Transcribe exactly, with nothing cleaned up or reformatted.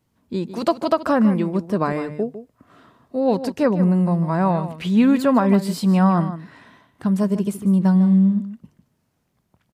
이 꾸덕꾸덕한 요거트 말고 오, 어떻게 먹는 건가요? 비율 좀 알려주시면 감사드리겠습니다.